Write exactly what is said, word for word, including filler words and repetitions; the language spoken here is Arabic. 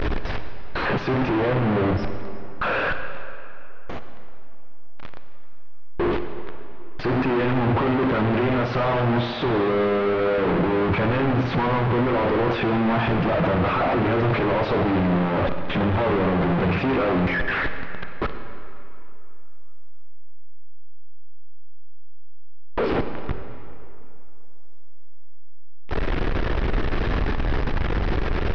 ست ايام ست ايام كل تمرينه ساعه ونص وكمان تسمعهم كل العضلات في يوم واحد. لا ده ده حق جهازك العصبي ينهار يا راجل، ده كتير قوي.